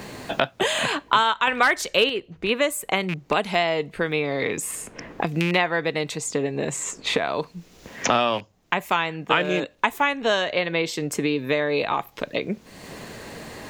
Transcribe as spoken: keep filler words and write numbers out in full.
uh, on March eighth, Beavis and Butthead premieres. I've never been interested in this show. Oh. I find the I, mean, I find the animation to be very off-putting.